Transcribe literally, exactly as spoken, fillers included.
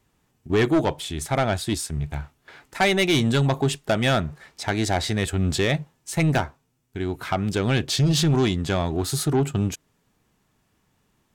왜곡 없이 사랑할 수 있습니다. 타인에게 인정받고 싶다면 자기 자신의 존재, 생각, 그리고 감정을 진심으로 인정하고 스스로 존중